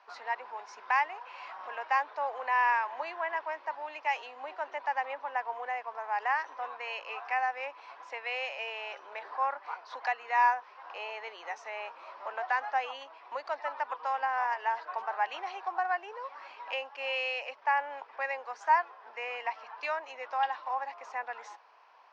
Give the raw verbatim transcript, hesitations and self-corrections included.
Funcionarios municipales, por lo tanto una muy buena cuenta pública y muy contenta también por la comuna de Combarbalá, donde eh, cada vez se ve eh, mejor su calidad eh, de vida. Se, por lo tanto ahí muy contenta por todas la, las combarbalinas y combarbalinos en que están, pueden gozar de la gestión y de todas las obras que se han realizado.